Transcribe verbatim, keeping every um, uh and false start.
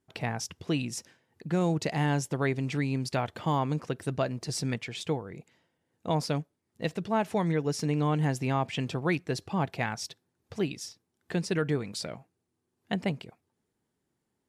podcast, please go to as the raven dreams dot com and click the button to submit your story. Also, if the platform you're listening on has the option to rate this podcast, please consider doing so. And thank you.